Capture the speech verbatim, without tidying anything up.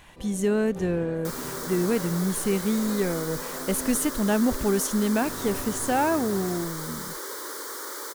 épisode euh, de, ouais, de mini-série. Euh. Est-ce que c'est ton amour pour le cinéma qui a fait ça ou...